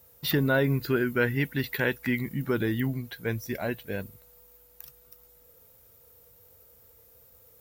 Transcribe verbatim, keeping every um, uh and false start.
Manche neigen zur Überheblichkeit gegenüber der Jugend, wenn sie alt werden.